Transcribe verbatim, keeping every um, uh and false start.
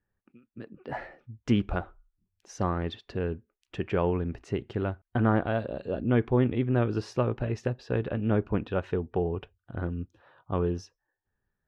deeper side to to Joel in particular. And I, I at no point, even though it was a slower paced episode, at no point did I feel bored. Um, I was